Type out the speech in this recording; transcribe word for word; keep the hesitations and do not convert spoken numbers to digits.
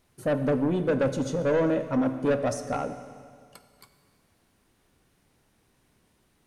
Far da guida da Cicerone a Mattia Pascal.